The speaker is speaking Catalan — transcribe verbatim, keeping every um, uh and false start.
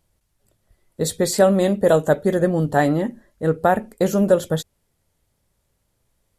Especialment per al tapir de muntanya, el parc és un dels passeigs més populars.